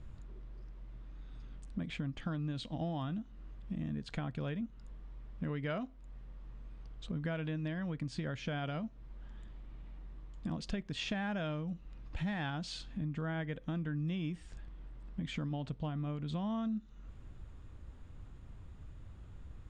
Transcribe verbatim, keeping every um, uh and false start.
Make sure and turn this on, and it's calculating. There we go. So we've got it in there, and we can see our shadow. Now let's take the shadow pass and drag it underneath. Make sure multiply mode is on.